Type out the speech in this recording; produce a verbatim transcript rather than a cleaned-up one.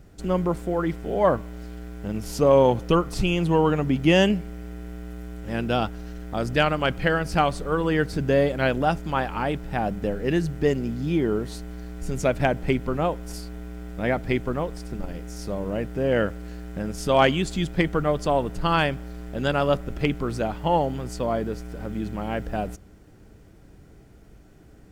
number forty-four. And so thirteen is where we're going to begin. And uh, I was down at my parents' house earlier today, and I left my iPad there. It has been years since I've had paper notes. And I got paper notes tonight, so right there. And so I used to use paper notes all the time, and then I left the papers at home, and so I just have used my iPad.